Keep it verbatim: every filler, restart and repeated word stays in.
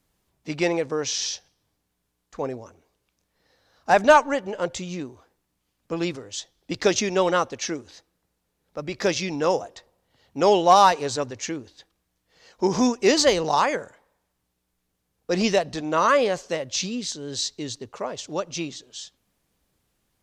beginning at verse twenty-one. I have not written unto you, believers, because you know not the truth, but because you know it. No lie is of the truth. Who, who is a liar? But he that denieth that Jesus is the Christ. What Jesus?